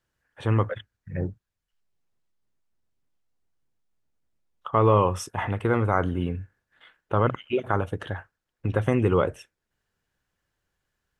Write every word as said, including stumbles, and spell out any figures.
عشان ما بقاش يعني. خلاص احنا كده متعادلين. طب انا اقول لك على فكرة، انت فين دلوقتي؟